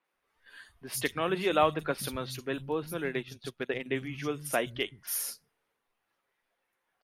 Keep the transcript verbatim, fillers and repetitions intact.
This technology allowed the customers to build personal relationships with the individual psychics.